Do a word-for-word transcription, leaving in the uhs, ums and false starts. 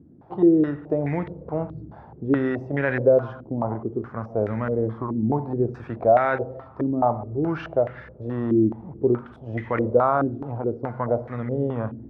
que tem muitos pontos de similaridades com a agricultura francesa, uma agricultura muito diversificada, tem uma busca de produtos de qualidade em relação com a gastronomia,